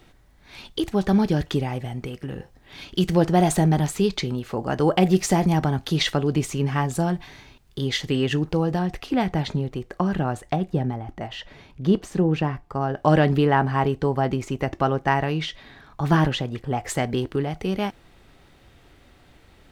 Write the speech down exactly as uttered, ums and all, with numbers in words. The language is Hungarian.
Itt volt a magyar király vendéglő. Itt volt vele szemben a Széchenyi fogadó, egyik szárnyában a Kisfaludi Színházzal, és Rézsút oldalt kilátás nyílt itt arra az egyemeletes, gipszrózsákkal, aranyvillámhárítóval díszített palotára is, a város egyik legszebb épületére,